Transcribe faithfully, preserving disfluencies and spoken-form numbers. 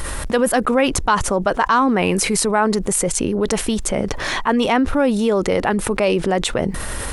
There was a great battle, but the Almains who surrounded the city were defeated, and the emperor yielded and forgave Ledgwin.